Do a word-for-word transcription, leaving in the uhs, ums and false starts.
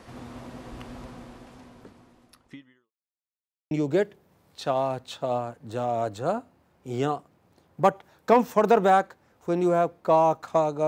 You get cha, cha, ja, ja, ya. But come further back when you have ka, kha, ga,